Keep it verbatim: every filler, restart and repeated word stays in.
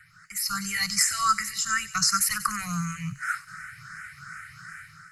solidarizó, qué sé yo, y pasó a ser como